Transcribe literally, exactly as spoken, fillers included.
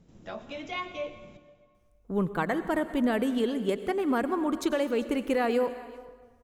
Don't forget a jacket. உன் கடல் பரப்பின் அடியில் எத்தனை மர்ம முடிச்சுகளை வைத்திருக்கிறாயோ?